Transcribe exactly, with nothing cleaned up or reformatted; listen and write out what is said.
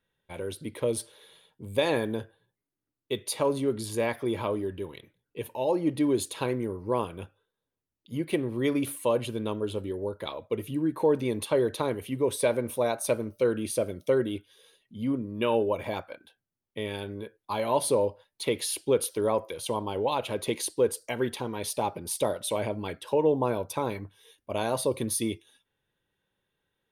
matters because then it tells you exactly how you're doing. If all you do is time your run, you can really fudge the numbers of your workout. But if you record the entire time, if you go seven flat, seven thirty, seven thirty, you know what happened. And I also take splits throughout this. So on my watch, I take splits every time I stop and start. So I have my total mile time, but I also can see